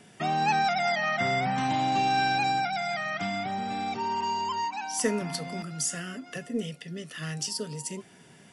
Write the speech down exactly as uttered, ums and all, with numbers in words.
Sen nam so kung kam sa, dati ne pime thaan chi so le zin.